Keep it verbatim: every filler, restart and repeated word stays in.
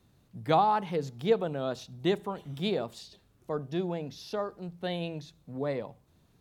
God has given us different gifts for doing certain things well.